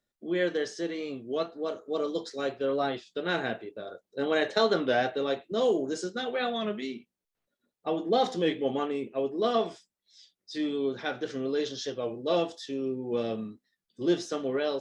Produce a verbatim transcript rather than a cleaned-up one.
where they're sitting, what what what it looks like, their life, they're not happy about it. And when I tell them that, they're like, no, this is not where I want to be. I would love to make more money. I would love to have different relationship. I would love to um, live somewhere else.